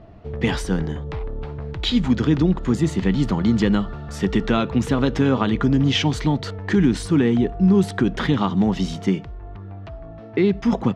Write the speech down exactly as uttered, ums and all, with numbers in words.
Personne. Qui voudrait donc poser ses valises dans l'Indiana? Cet état conservateur à l'économie chancelante que le soleil n'ose que très rarement visiter. Et pourquoi